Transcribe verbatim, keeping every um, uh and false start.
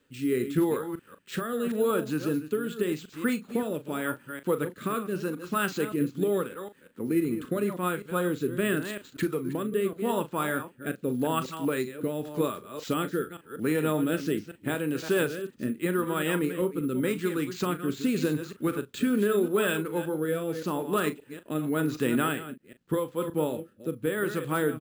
G A Tour. Charlie Woods is in Thursday's pre-qualifier for the Cognizant Classic in Florida. The leading twenty-five players advance to the Monday qualifier at the Lost Lake Golf Club. Soccer. Lionel Messi had an assist, and Inter Miami opened the Major League Soccer season with a two nil win over Real Salt Lake on Wednesday night. Pro football. The Bears have hired